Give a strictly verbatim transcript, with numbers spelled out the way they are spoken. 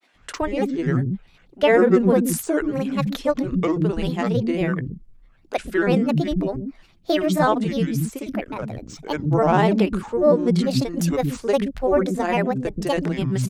twentieth year, Garrett would certainly have killed him openly had he dared. But fearing the people, he resolved to use secret methods and bribe a cruel magician to afflict poor Desire with the deadly and mysterious